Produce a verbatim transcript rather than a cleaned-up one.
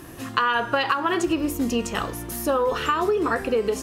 Uh, but I wanted to give you some details. So how we marketed this